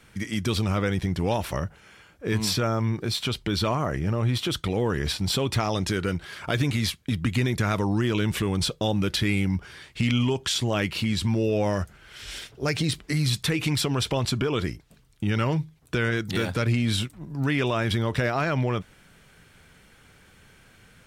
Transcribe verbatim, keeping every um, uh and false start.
he doesn't have anything to offer. It's mm. um, it's just bizarre, you know. He's just glorious and so talented, and I think he's he's beginning to have a real influence on the team. He looks like he's more like he's he's taking some responsibility, you know. There, yeah. that, that he's realizing, okay, I am one of